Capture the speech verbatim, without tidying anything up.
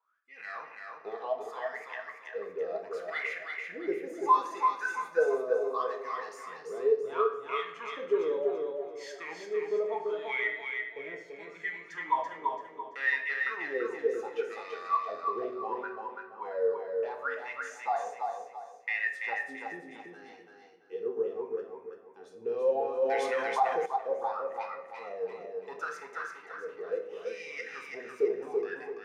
you know, and I'm sorry, and uh, expression. This is the avant-garde scene, right? Yeah, yeah. Just a girl standing in front of a boy, asking him to love him. And it really is such a great moment where everything stops, and it's just these two people in a room. There's no, there's no, there's no around, and it doesn't, it doesn't, right? He has been so wounded.